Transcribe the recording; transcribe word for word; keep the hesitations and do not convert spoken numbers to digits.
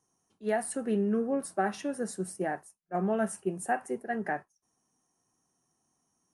Hi ha sovint núvols baixos associats, però molt esquinçats i trencats.